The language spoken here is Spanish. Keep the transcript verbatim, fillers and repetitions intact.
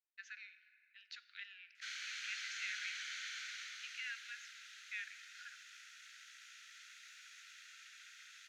es el, el choco, el queso se derrite y queda pues, queda rico.